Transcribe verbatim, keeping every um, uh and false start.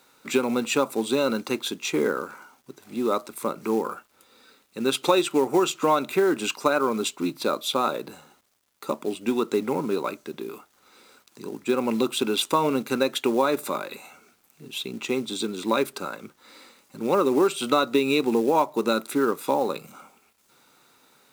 Gentleman shuffles in and takes a chair with a view out the front door. In this place where horse-drawn carriages clatter on the streets outside, couples do what they normally like to do. The old gentleman looks at his phone and connects to Wi-Fi. He has seen changes in his lifetime, and one of the worst is not being able to walk without fear of falling.